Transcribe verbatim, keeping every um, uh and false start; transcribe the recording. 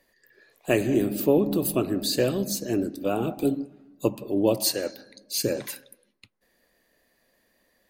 Hy hie in foto fan himsels en it wapen op WhatsApp set.